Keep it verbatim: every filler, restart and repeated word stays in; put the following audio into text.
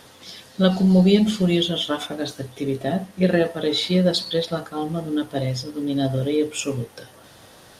La commovien furioses ràfegues d'activitat i reapareixia després la calma d'una peresa dominadora i absoluta.